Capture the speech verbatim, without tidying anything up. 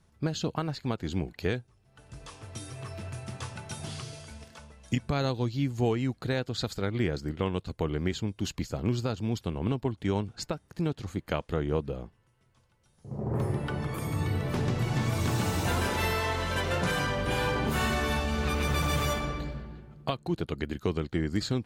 μέσω ανασχηματισμού και η παραγωγή βοήου κρέατος Αυστραλίας δηλώνουν ότι θα πολεμήσουν τους πιθανούς δασμούς των ΗΠΑ στα κτηνοτροφικά προϊόντα. Ακούτε το κεντρικό δελτίο ειδήσεων